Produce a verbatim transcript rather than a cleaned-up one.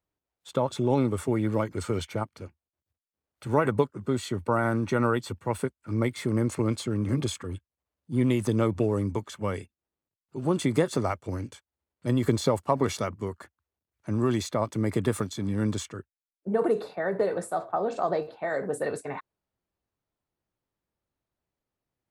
starts long before you write the first chapter. To write a book that boosts your brand, generates a profit, and makes you an influencer in your industry, you need the no boring books way. But once you get to that point, then you can self-publish that book and really start to make a difference in your industry. Nobody cared that it was self-published. All they cared was that it was going to happen.